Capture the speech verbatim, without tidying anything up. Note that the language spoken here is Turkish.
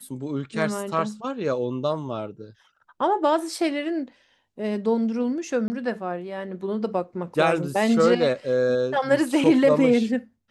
Bu Ülker Ne vardı? Stars var ya, ondan vardı. Ama bazı şeylerin e, dondurulmuş ömrü de var. Yani buna da bakmak lazım. Yani Bence şöyle, e, insanları şoklamış. zehirlemeyelim.